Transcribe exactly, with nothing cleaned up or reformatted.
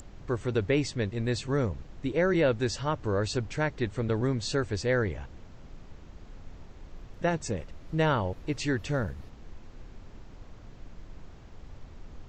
for the basement in this room. The area of this hopper are subtracted from the room's surface area. That's it. Now, it's your turn.